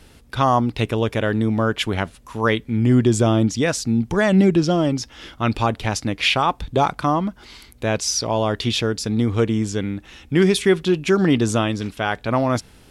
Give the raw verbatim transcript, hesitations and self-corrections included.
com. Take a look at our new merch. We have great new designs. Yes, brand new designs on podcast nick shop dot com. That's all our t-shirts and new hoodies and new History of Germany designs, in fact. I don't want to